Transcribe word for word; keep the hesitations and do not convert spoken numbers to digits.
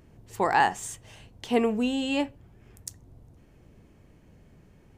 for us? Can we